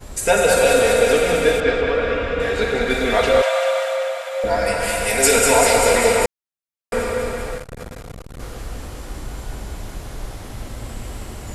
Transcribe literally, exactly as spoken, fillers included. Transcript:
استنى سؤال، اذا كان ديت بيعتبر يعني اذا كان ديت من عشرة يعني يعني نزل ألفين وعشرة تقريبا.